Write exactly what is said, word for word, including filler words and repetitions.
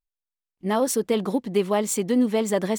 Naos Hotel Group dévoile ses deux nouvelles adresses